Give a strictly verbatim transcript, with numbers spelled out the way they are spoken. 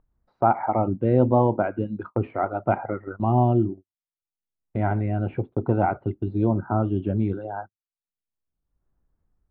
الصحراء البيضاء وبعدين بيخش على بحر الرمال. يعني أنا شفته كذا على التلفزيون، حاجة جميلة يعني.